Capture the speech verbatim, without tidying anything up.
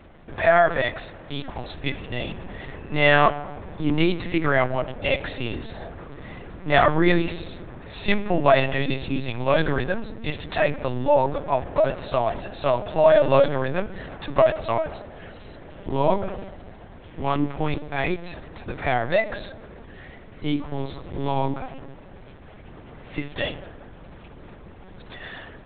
the power of x equals fifteen. Now, you need to figure out what x is. Now, a really s simple way to do this using logarithms is to take the log of both sides. So apply a logarithm to both sides. Log one point eight to the power of x equals log fifteen.